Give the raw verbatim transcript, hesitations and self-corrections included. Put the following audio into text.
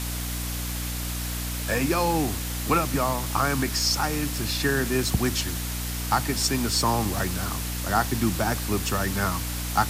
Hey, yo, what up, y'all? I am excited to share this with you. I could sing a song right now. Like, I could do backflips right now. I